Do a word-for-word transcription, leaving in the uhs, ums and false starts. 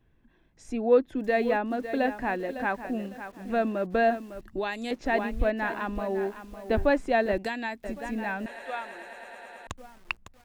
si wotu ɖe yame kple ka le ka kum ve me be wòanye tsaɖiƒe na amewo. Teƒe sia le Ghana titina.